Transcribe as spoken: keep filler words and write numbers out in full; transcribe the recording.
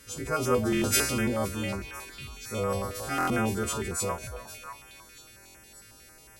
because of the positioning of the uh, panel dipstick itself.